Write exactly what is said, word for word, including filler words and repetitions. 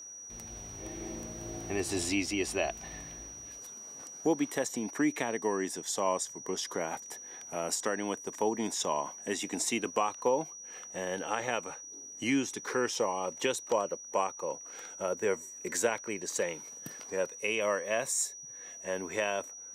And it's as easy as that. We'll be testing three categories of saws for bushcraft, uh, starting with the folding saw. As you can see, the Bahco, and I have used the Kershaw. I've just bought a Bahco. Uh, they're exactly the same. We have A R S and we have